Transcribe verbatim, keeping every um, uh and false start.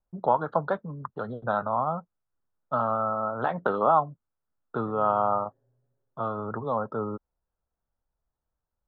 cũng có cái phong cách kiểu như là nó ờ, lãng tử không, từ ờ, ờ, đúng rồi, từ